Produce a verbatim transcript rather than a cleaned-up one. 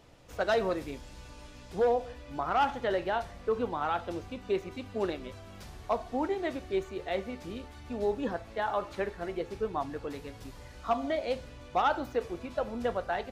सगाई हो रही थी, वो महाराष्ट्र चले गया क्योंकि महाराष्ट्र में उसकी पेशी थी पुणे में, और पुणे में भी पेशी ऐसी थी कि वो भी हत्या और छेड़खानी जैसी कोई मामले को लेकर थी। हमने एक बात उससे पूछी, तब उन्होंने बताया कि